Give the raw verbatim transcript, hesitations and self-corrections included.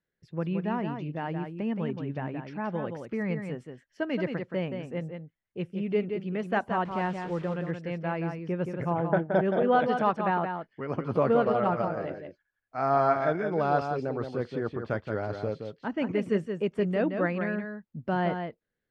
So what do you value? Do you value family? Do you value travel, experiences? So many different things. And if you didn't, if you missed that podcast or don't understand values, give us a call. We we love to talk about. We love to talk about it. Uh, and then lastly, number six here, protect your assets. I think this is, it's a no-brainer, but